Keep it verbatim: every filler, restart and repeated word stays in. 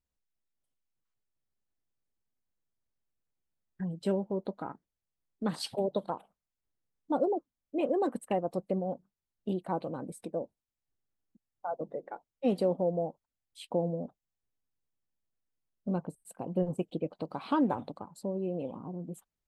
はい、情報とか、まあ、思考とか、まあ、うまく、ね、うまく使えばとってもいいカードなんですけど、カードというか、ね、情報も思考もうまく使う、分析力とか判断とか、そういう意味はあるんです